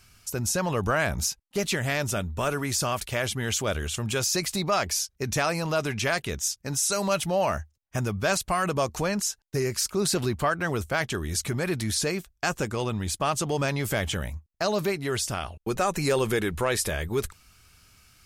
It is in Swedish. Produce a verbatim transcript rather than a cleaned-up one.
than similar brands. Get your hands on buttery soft cashmere sweaters from just sixty bucks, Italian leather jackets, and so much more. And the best part about Quince, they exclusively partner with factories committed to safe, ethical, and responsible manufacturing. Elevate your style without the elevated price tag with